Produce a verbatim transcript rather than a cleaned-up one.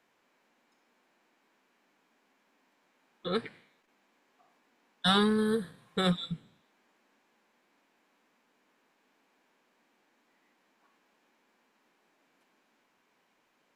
Heeh. Ah, heeh.